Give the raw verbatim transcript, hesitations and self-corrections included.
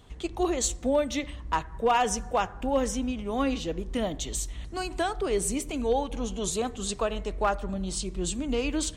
que corresponde a quase quatorze milhões de habitantes. No entanto, existem outros duzentos e quarenta e quatro municípios mineiros